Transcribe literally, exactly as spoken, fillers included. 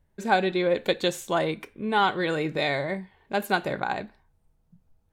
how to do it, but just like not really there. That's not their vibe.